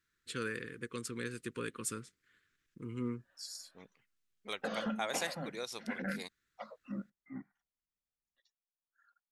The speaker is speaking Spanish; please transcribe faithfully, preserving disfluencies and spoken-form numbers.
hecho de, de consumir ese tipo de cosas. Ujú. Sí. Lo que pa- a veces es curioso porque